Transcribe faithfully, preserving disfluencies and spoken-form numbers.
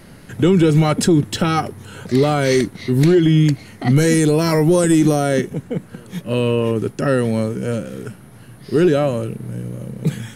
Them just my two top, like, really made a lot of money, like, uh, the third one, uh, really all of them, man.